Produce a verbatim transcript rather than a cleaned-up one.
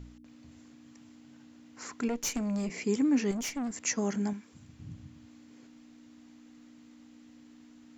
включи мне фильм женщина в черном